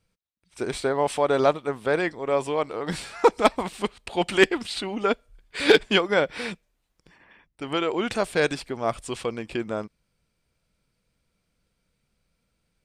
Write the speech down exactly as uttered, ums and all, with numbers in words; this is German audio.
Stell dir mal vor, der landet im Wedding oder so an irgendeiner Problemschule. Junge, da wird er ultra fertig gemacht, so von den Kindern.